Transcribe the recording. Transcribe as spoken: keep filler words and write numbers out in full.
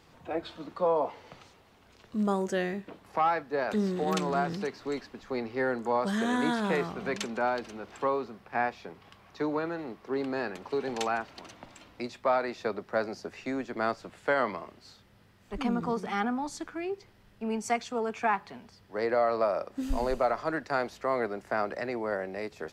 Thanks for the call. Mulder. Five deaths, mm. four in the last six weeks between here and Boston. Wow. In each case, the victim dies in the throes of passion. Two women and three men, including the last one. Each body showed the presence of huge amounts of pheromones. The chemicals mm. animals secrete? You mean sexual attractants? Radar love. Only about a hundred times stronger than found anywhere in nature.